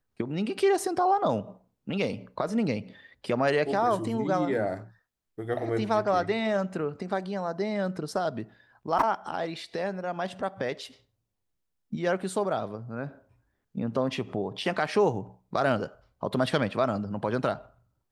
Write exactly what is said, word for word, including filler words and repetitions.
Eu, ninguém queria sentar lá, não. Ninguém, quase ninguém. Que a maioria que, Pô, mas ah, tem lugar lá. chovia. Ficar com É, tem medo de vaga lá quê? dentro, tem vaguinha lá dentro, sabe? Lá a área externa era mais pra pet e era o que sobrava, né? Então, tipo, tinha cachorro? Varanda. Automaticamente, varanda, não pode entrar.